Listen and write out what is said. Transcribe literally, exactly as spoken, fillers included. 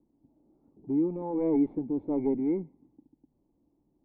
Do you know where is Sentosa Gateway?